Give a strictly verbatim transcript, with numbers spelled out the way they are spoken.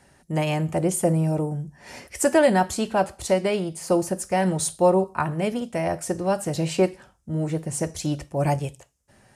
Nejen tedy seniorům. Chcete-li například předejít sousedskému sporu a nevíte, jak situaci řešit, můžete se přijít poradit.